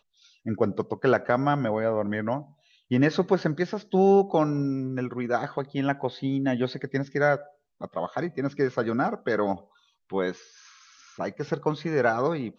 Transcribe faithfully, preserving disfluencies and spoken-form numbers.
En cuanto toque la cama, me voy a dormir, ¿no? Y en eso, pues empiezas tú con el ruidajo aquí en la cocina. Yo sé que tienes que ir a, a trabajar y tienes que desayunar, pero pues hay que ser considerado y